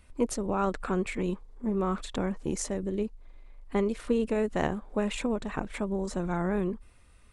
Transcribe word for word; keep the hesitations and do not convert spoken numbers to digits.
"It's a wild country," remarked Dorothy soberly, "and if we go there, we're sure to have troubles of our own."